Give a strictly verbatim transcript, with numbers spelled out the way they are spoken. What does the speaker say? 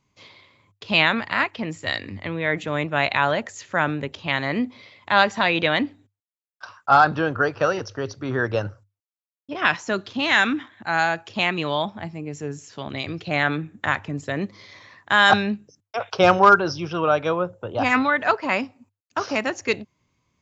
Cam Atkinson, and we are joined by Alex from The Canon. Alex, how are you doing? I'm doing great, Kelly. It's great to be here again. Yeah, so Cam, uh, Camuel, I think is his full name, Cam Atkinson. Um, uh, Camward is usually what I go with, but yeah. Camward, okay. Okay, that's good.